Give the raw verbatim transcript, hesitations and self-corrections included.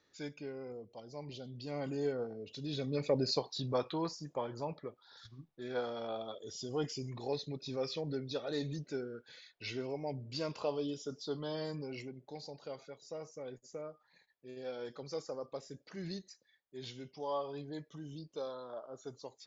C'est que, par exemple, j'aime bien aller, euh, je te dis, j'aime bien faire des sorties bateau aussi, par exemple. Mhm. Et, euh, et c'est vrai que c'est une grosse motivation de me dire, allez, vite, euh, je vais vraiment bien travailler cette semaine, je vais me concentrer à faire ça, ça et ça. Et, euh, et comme ça, ça va passer plus vite et je vais pouvoir arriver plus vite à, à cette sortie.